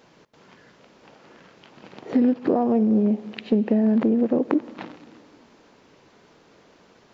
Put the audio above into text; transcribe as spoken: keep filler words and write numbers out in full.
салют плавание чемпионат европы